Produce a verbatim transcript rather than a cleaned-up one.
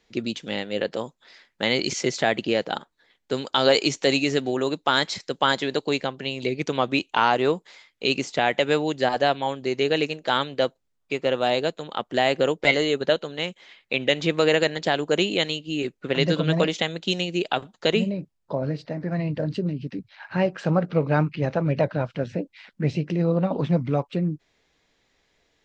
के बीच में है मेरा तो। मैंने इससे स्टार्ट किया था। तुम अगर इस तरीके से बोलोगे पाँच, तो पाँच में तो कोई कंपनी नहीं लेगी। तुम अभी आ रहे हो, एक स्टार्टअप है, वो ज्यादा अमाउंट दे देगा लेकिन काम दब के करवाएगा। तुम अप्लाई करो। पहले ये बताओ, तुमने इंटर्नशिप वगैरह करना चालू करी या नहीं की? अब पहले तो देखो तुमने मैंने, कॉलेज टाइम में की नहीं थी, अब करी? नहीं नहीं, कॉलेज टाइम पे मैंने इंटर्नशिप नहीं की थी। हाँ, एक समर प्रोग्राम किया था मेटा क्राफ्टर से। बेसिकली वो ना उसमें ब्लॉकचेन